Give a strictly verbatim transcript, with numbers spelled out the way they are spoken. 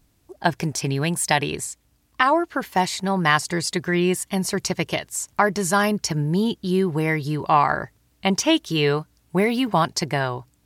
of continuing studies. Our professional master's degrees and certificates are designed to meet you where you are and take you where you want to go.